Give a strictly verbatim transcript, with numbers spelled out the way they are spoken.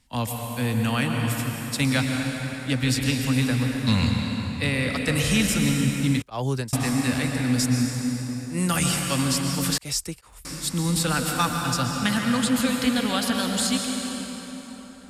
og øh, nøgen, og tænker, jeg bliver så grint på en helt anden måde. Mm. Øh, og den er hele tiden i, i mit baghoved, den stemme der, ikke? Den er med sådan, nøj, hvor man sådan, hvorfor skal jeg stikke snuden så langt frem? Altså. Men har du nogensinde følt det, når du også har lavet musik?